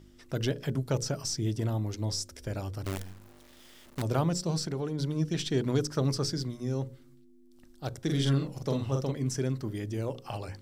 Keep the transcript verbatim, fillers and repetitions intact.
Takže edukace asi jediná možnost, která tady je. Nad rámec toho si dovolím zmínit ještě jednu věc k tomu, co jsi zmínil. Activision o tomhletom incidentu věděl, ale